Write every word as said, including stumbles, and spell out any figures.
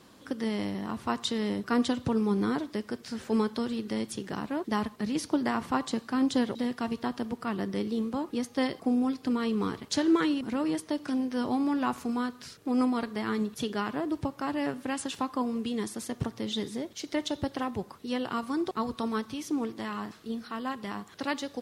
cât de a face cancer pulmonar decât fumătorii de țigară, dar riscul de a face cancer de cavitate bucală, de limbă, este cu mult mai mare. Cel mai rău este când omul a fumat un număr de ani țigară, după care vrea să-și facă un bine, să se protejeze și trece pe trabuc. El, având automatismul de a inhala, de a trage cu